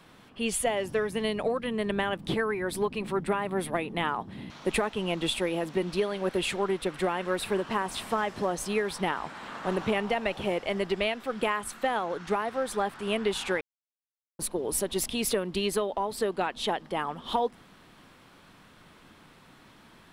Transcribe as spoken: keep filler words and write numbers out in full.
He says there's an inordinate amount of carriers looking for drivers right now. The trucking industry has been dealing with a shortage of drivers for the past five plus years now. When the pandemic hit and the demand for gas fell, drivers left the industry. Schools such as Keystone Diesel also got shut down. Halt